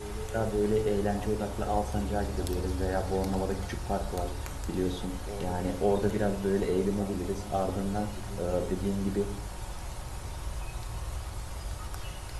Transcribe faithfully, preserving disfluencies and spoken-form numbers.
Daha böyle eğlence odaklı Alsancak'a gidebiliriz veya Bornova'da küçük park var biliyorsun. Yani orada biraz böyle eğlenebiliriz. Ardından e, dediğim gibi